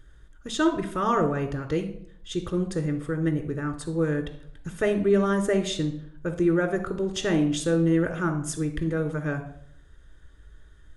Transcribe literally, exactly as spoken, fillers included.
"I shan't be far away, Daddy." She clung to him for a minute without a word, a faint realisation of the irrevocable change so near at hand sweeping over her.